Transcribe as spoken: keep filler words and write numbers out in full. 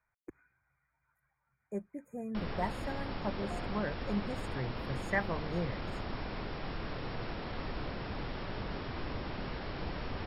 It became the best-selling published work in history for several years.